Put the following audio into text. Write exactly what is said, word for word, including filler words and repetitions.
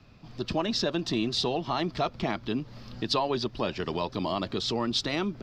the twenty seventeen Solheim Cup captain. It's always a pleasure to welcome Annika Sorenstam